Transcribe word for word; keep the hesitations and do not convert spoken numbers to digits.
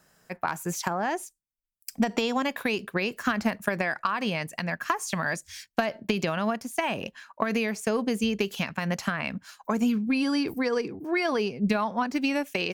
bosses tell us that they want to create great content for their audience and their customers, but they don't know what to say, or they are so busy they can't find the time, or they really, really, really don't want to be the face